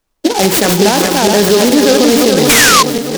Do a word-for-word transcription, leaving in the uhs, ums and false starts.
Eixamplat a les degudes del coneixement.